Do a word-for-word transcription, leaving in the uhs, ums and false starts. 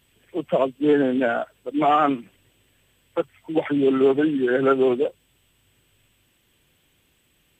u tacadiyeynaynaa dhammaan dadka ku waxyeeloobay iyo eheladooda